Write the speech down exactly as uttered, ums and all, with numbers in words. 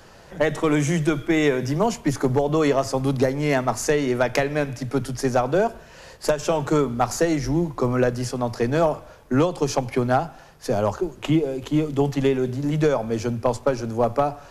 être le juge de paix dimanche, puisque Bordeaux ira sans doute gagner à Marseille et va calmer un petit peu toutes ses ardeurs, sachant que Marseille joue, comme l'a dit son entraîneur, l'autre championnat, alors, qui, qui, dont il est le leader. Mais je ne pense pas, je ne vois pas